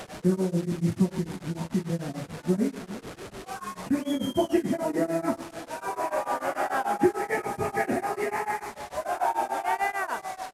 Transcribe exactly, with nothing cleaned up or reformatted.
Everyone will be fucking walking down. Ready? Can we get a fucking hell yeah? Can we get a fucking hell yeah?